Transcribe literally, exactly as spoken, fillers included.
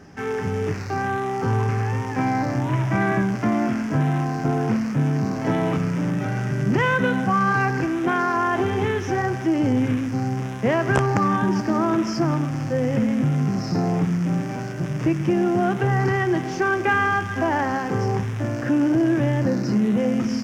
Pick you up and in the trunk I packed cooler and a two-day